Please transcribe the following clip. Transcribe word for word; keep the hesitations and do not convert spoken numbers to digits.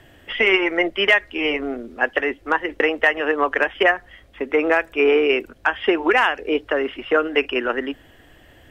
Es mentira que a tres, más de treinta años de democracia se tenga que asegurar esta decisión de que los delitos